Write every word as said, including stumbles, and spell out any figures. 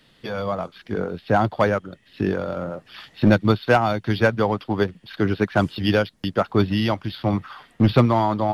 Euh, voilà, parce que c'est incroyable. C'est, euh, c'est une atmosphère que j'ai hâte de retrouver, parce que je sais que c'est un petit village hyper cosy. En plus, on, nous sommes dans, dans,